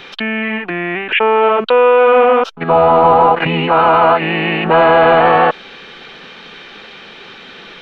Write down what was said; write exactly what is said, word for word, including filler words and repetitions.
Gloria in